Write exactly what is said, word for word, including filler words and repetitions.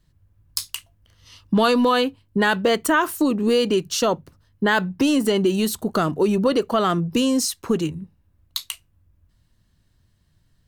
Moi moi na better food wey dey chop. Na beans dem dey use cook am. Oyibo dey call am beans pudding.